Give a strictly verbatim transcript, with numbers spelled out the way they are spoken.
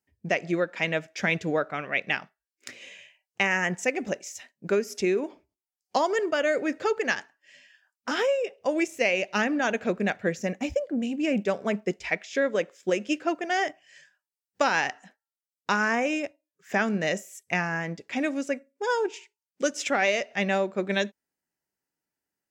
that you are kind of trying to work on right now. And second place goes to almond butter with coconut. I always say I'm not a coconut person. I think maybe I don't like the texture of like flaky coconut, but I found this and kind of was like, well, let's try it. I know coconut